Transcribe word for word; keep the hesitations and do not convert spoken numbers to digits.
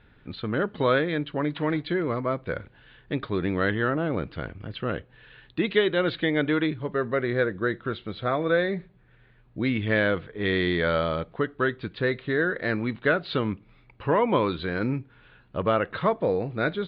and some airplay in twenty twenty-two. How about that? Including right here on Island Time. That's right. D K, Dennis King on duty. Hope everybody had a great Christmas holiday. We have a uh, quick break to take here, and we've got some promos in about a couple, not just